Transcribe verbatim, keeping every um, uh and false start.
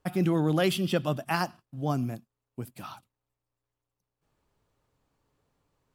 back into a relationship of at-one-ment with God.